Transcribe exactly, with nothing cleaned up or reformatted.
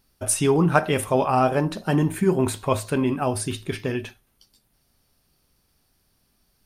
Hat er Frau Arendt einen Führungsposten in Aussicht gestellt.